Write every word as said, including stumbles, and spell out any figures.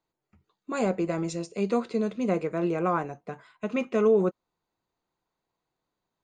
Majapidamisest ei tohtinud midagi välja laenata, et mitte loovutada